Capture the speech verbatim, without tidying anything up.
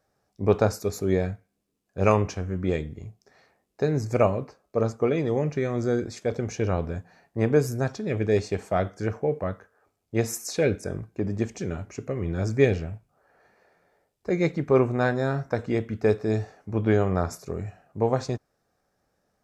bo ta stosuje rącze wybiegi. Ten zwrot po raz kolejny łączy ją ze światem przyrody. Nie bez znaczenia wydaje się fakt, że chłopak jest strzelcem, kiedy dziewczyna przypomina zwierzę. Tak jak i porównania, tak i epitety budują nastrój, bo właśnie